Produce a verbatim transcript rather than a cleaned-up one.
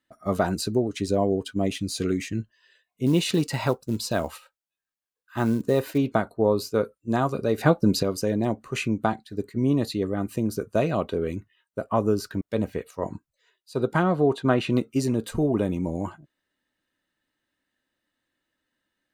of Ansible, which is our automation solution, initially to help themselves. And their feedback was that now that they've helped themselves, they are now pushing back to the community around things that they are doing that others can benefit from. So the power of automation isn't a tool anymore.